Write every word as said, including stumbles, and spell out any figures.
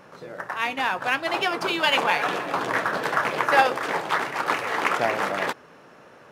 Sure. I know, but I'm going to give it to you anyway. So.